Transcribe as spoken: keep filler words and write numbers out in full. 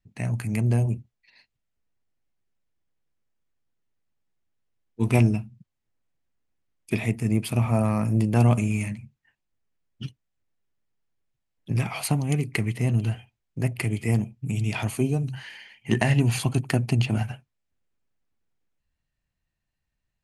بتاعه كان جامد أوي. وجلة في الحتة دي بصراحة، دي- ده رأيي يعني. لا، حسام غالي الكابيتانو ده، ده الكابيتانو يعني حرفيا. الأهلي مفتقد كابتن شبه ده.